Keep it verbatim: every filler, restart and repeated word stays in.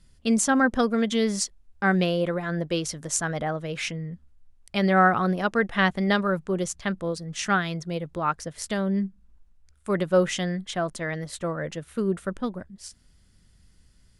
In summer, pilgrimages are made around the base of the summit elevation, and there are on the upward path a number of Buddhist temples and shrines made of blocks of stone for devotion, shelter, and the storage of food for pilgrims.